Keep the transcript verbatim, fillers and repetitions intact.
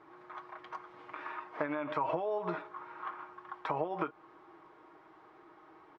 And then to hold, to hold the